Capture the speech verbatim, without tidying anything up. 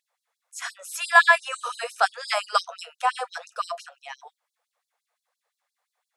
陳師奶要去粉嶺樂明街搵個朋友。